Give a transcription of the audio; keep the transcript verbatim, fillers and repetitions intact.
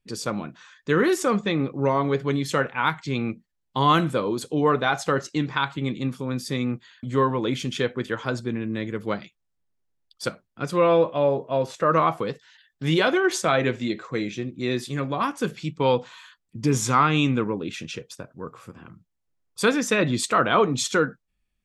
to someone. There is something wrong with when you start acting on those, or that starts impacting and influencing your relationship with your husband in a negative way. So that's what I'll, I'll, I'll start off with. The other side of the equation is, you know, lots of people design the relationships that work for them. So as I said, you start out and you start